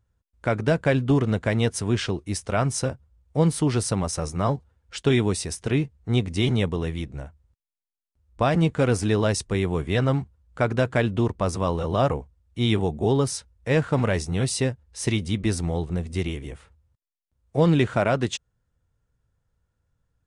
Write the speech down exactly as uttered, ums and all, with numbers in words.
Когда Кальдур наконец вышел из транса, он с ужасом осознал, что его сестры нигде не было видно. Паника разлилась по его венам, когда Кальдур позвал Элару, и его голос эхом разнесся среди безмолвных деревьев. Он лихорадочно